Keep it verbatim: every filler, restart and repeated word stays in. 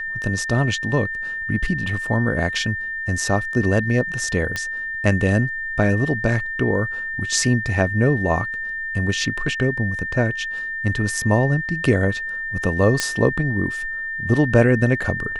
with an astonished look, repeated her former action and softly led me up the stairs, and then, by a little back door which seemed to have no lock, and which she pushed open with a touch, into a small empty garret with a low sloping roof, little better than a cupboard.